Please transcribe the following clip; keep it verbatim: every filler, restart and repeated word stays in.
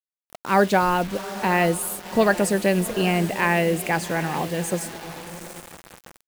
Our job as colorectal surgeons and as gastroenterologists,